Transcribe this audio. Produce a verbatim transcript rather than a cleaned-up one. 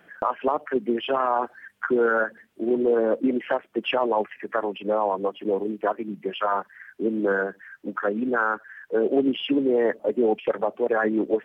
aflat deja că un emisar special al secretarului general al Națiunilor Unite a venit deja în Ucraina, o misiune de observatori ai